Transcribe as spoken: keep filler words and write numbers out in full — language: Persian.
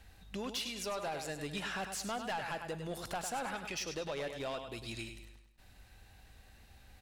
دو چیزا در زندگی حتما در حد مختصر هم که شده باید یاد بگیرید.